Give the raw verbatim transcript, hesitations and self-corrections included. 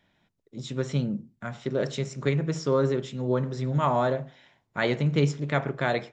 E, tipo assim, a fila tinha cinquenta pessoas, eu tinha o ônibus em uma hora. Aí eu tentei explicar pro cara que